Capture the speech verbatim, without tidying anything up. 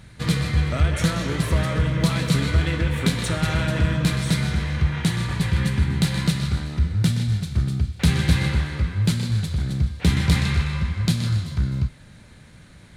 I traveled far and wide through many different times.